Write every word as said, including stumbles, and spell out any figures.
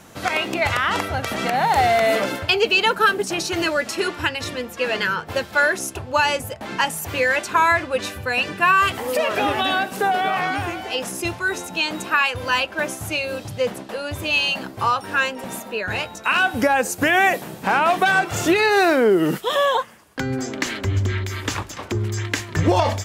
Frank, your ass looks good. In the veto competition, there were two punishments given out. The first was a Spiritard, which Frank got. A super skin tight lycra suit that's oozing all kinds of spirit. I've got spirit. How about you? Whoa!